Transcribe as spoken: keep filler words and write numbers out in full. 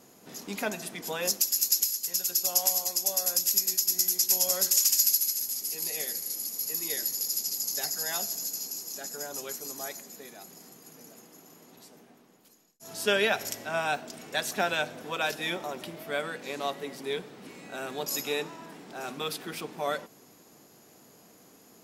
You can kind of just be playing into the song, one, two, three, four, in the air, in the air. Back around, back around, away from the mic, fade out. So yeah, uh, that's kind of what I do on King Forever and All Things New. Uh, once again, uh, most crucial part